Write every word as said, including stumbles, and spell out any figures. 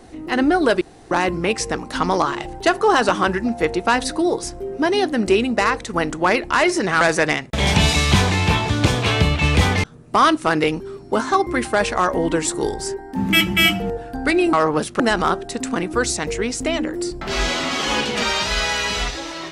and a mill levy ride makes them come alive. Jeffco has one hundred fifty-five schools, many of them dating back to when Dwight Eisenhower was president. Bond funding will help refresh our older schools, bringing our was bring them up to twenty-first century standards.